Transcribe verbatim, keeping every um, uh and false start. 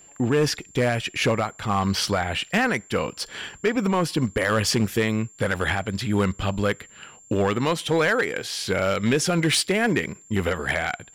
risk-show.com slash anecdotes. Maybe the most embarrassing thing that ever happened to you in public, or the most hilarious uh, misunderstanding you've ever had.